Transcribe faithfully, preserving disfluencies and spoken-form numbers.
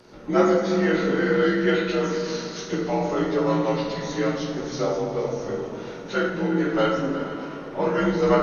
Nawet jeszcze w typowej działalności związków zawodowych, czego było niepewne, organizować